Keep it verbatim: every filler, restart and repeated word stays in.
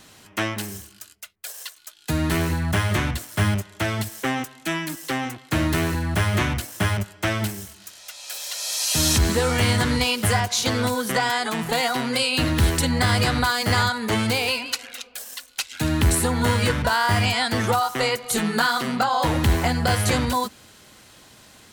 The rhythm needs action moves that don't fail me. Tonight you're my nominee. So move your body and drop it to mambo and bust your mood.